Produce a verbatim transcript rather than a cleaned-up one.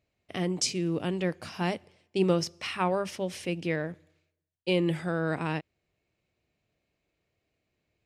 and to undercut the most powerful figure in her uh,